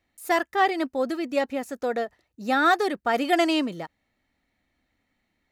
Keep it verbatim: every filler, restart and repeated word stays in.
സർക്കാരിന് പൊതുവിദ്യാഭ്യാസത്തോട് യാതൊരു പരിഗണനയും ഇല്ല.